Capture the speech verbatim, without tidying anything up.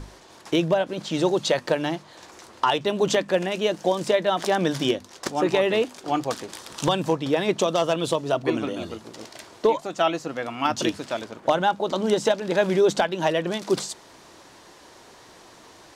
एक बार अपनी चीज़ों को चेक करना है, आइटम को चेक करना है कि कौन सी आइटम आपके यहाँ मिलती है। सर क्या रेट है? वन फोर्टी वन फोर्टी यानी कि चौदह हज़ार में सौ पीस आपको मिल रहे हैं। तो एक सौ चालीस रुपये का, मात्र एक सौ चालीस रुपये। और मैं आपको बता दूँ, जैसे आपने देखा वीडियो स्टार्टिंग हाईलाइट में, कुछ